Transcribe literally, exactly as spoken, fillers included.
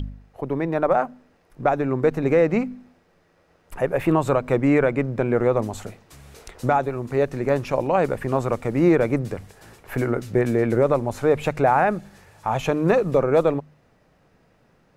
خدوا مني انا بقى، بعد الاولمبيات اللي جايه دي هيبقى في نظره كبيره جدا للرياضه المصريه. بعد الاولمبيات اللي جايه ان شاء الله هيبقى في نظره كبيره جدا في الرياضه المصريه بشكل عام، عشان نقدر الرياضه الم...